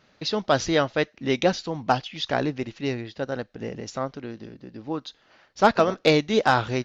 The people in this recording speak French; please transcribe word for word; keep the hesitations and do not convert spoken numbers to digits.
L'élection passée, en fait, les gars se sont battus jusqu'à aller vérifier les résultats dans les, les, les centres de, de, de, de vote. Ça a quand même aidé à arrêter